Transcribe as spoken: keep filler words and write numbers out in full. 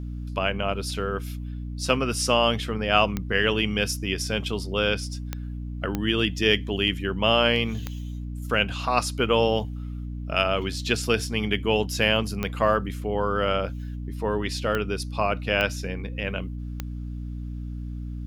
by Nada Surf. Some of the songs from the album barely missed the essentials list. I really dig Believe You're Mine, Friend Hospital. I uh, was just listening to Gold Sounds in the car before uh, before we started this podcast, and, and I'm